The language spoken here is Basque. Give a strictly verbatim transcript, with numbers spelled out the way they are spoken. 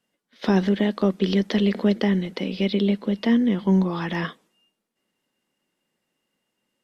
Fadurako pilotalekuetan eta igerilekuetan egongo gara.